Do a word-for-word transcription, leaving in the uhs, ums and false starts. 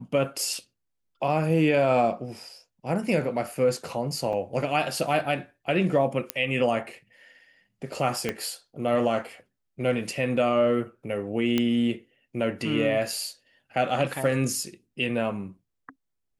But I uh oof, I don't think I got my first console. Like I so I I, I didn't grow up on any like the classics. No like no Nintendo, no Wii, no Mm, D S. I had I had okay. friends in um